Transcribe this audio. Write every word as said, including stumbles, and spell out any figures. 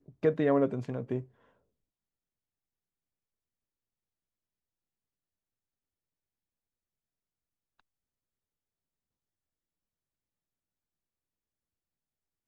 ¿Qué te llama la atención a ti?